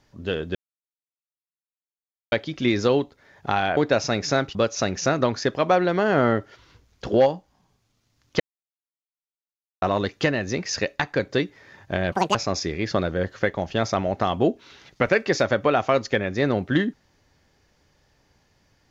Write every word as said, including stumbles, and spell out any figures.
de, de acquis que les autres euh, haut à cinq cents puis bas de cinq cents. Donc, c'est probablement un trois, quatre. Alors, le Canadien qui serait à côté euh, pour la place en série si on avait fait confiance à Montembeault. Peut-être que ça ne fait pas l'affaire du Canadien non plus.